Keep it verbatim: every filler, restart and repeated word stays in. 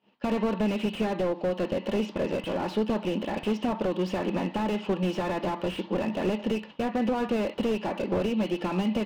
care vor beneficia de o cotă de treisprezece la sută, printre acestea produse alimentare, furnizarea de apă și curent electric, iar pentru alte trei categorii, medicamente,